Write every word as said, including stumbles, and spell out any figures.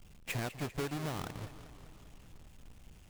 Chapter thirty-nine.